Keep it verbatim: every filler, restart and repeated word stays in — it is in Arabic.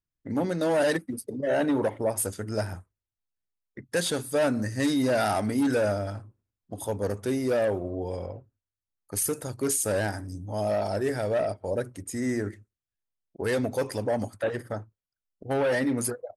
المهم ان هو عرف يوصلها يعني، وراح لها سافر لها. اكتشف بقى ان هي عميلة مخابراتية، وقصتها قصة يعني، وعليها بقى حوارات كتير، وهي مقاتلة بقى محترفة، وهو يعني مزارع